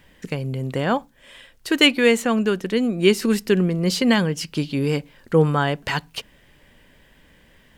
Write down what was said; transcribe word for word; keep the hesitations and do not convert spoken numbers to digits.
수가 있는데요. 초대교회 성도들은 예수 그리스도를 믿는 신앙을 지키기 위해 로마의 박